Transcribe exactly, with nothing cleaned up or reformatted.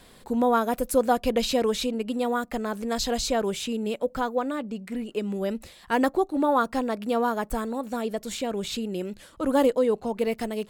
Kuma wa gatatũ thaa kenda cia rũcinĩ nginya wa kana thinacara cia rũcinĩ ũkagwa na degree ĩmwe, nakuo kuma wa kana nginya wa gatano thaa ithatũ cia rũcinĩ ũrugarĩ ũyũ ũkongerekana